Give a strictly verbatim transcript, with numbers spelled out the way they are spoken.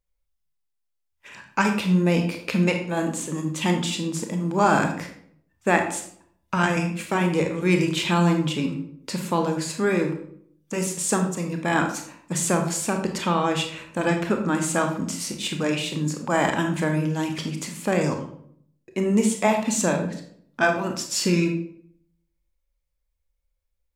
I can make commitments and intentions in work that I find it really challenging to follow through. There's something about a self-sabotage that I put myself into situations where I'm very likely to fail. In this episode, I want to